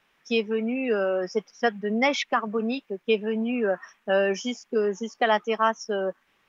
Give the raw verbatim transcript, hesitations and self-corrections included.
qui est venue, euh, cette sorte de neige carbonique qui est venue euh, jusque, jusqu'à la terrasse euh,